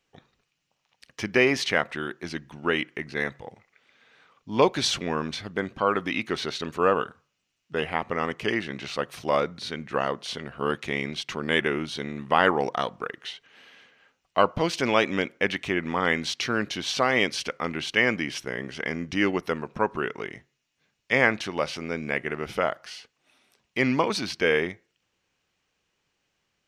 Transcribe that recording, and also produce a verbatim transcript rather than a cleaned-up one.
Today's chapter is a great example. Locust swarms have been part of the ecosystem forever. They happen on occasion, just like floods and droughts and hurricanes, tornadoes, and viral outbreaks. Our post-Enlightenment educated minds turn to science to understand these things and deal with them appropriately, and to lessen the negative effects. In Moses' day,